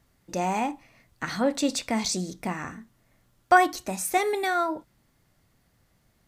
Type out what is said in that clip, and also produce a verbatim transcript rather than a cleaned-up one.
Jde a holčička říká: Pojďte se mnou.